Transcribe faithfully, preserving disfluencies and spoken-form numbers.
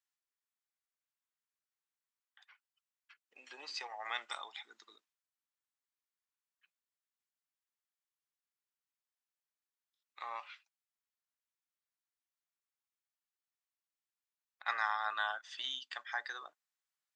اندونيسيا وعمان بقى والحاجات دي كلها. اه انا انا في كام حاجه كده بقى.